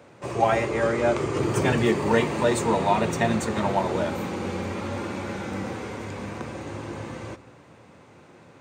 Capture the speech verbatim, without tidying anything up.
quiet area. It's going to be a great place where a lot of tenants are going to want to live.